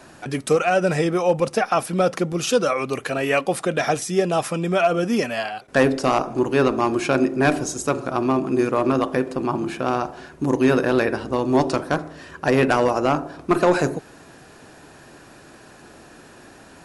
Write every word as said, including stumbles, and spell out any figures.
Doctor Aadan Haybe oo bartay caafimaadka bulshada cudurkan ayaa qofka dhaxalsiiya naafanimo abadiyan qaybta muruqyada maamusha nervous systemka ama neuronada qaybta maamusha muruqyada ee la yiraahdo motorka ayay dhaawacdaa marka waxay